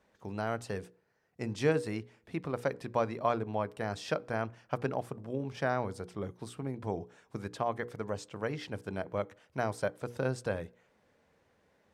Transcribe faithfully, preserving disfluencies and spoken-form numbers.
narrative. In Jersey, people affected by the island-wide gas shutdown have been offered warm showers at a local swimming pool, with the target for the restoration of the network now set for Thursday.